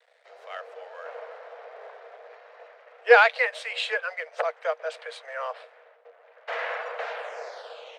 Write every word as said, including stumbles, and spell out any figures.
Fire forward. Yeah, I can't see shit. I'm getting fucked up. That's pissing me off.